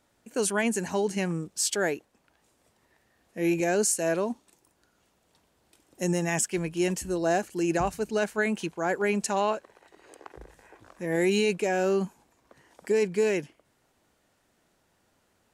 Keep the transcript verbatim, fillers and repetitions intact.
Take those reins and hold him straight. There you go, settle. And then ask him again to the left. Lead off with left rein, keep right rein taut. There you go. Good, good.